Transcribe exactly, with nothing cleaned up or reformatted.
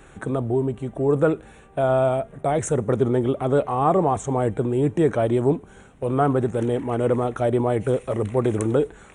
ഭൂമിക്ക് കൂടുതൽ ടാക്സ് ഏർപ്പെടുത്തിയിരുന്നെങ്കിൽ അത് ആറ് മാസമായിട്ട് നീട്ടിയ കാര്യവും ഒന്നാം പേജിൽ തന്നെ മനോരമ കാര്യമായിട്ട് റിപ്പോർട്ട് ചെയ്തിട്ടുണ്ട്.